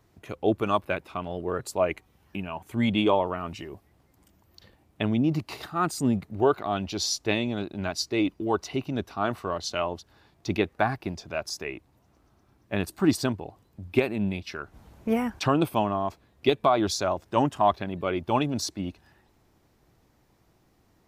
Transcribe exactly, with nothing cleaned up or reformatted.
to open up that tunnel where it's like, you know, three D all around you. And we need to constantly work on just staying in, a, in that state or taking the time for ourselves to get back into that state. And it's pretty simple. Get in nature. Yeah. Turn the phone off. Get by yourself. Don't talk to anybody. Don't even speak.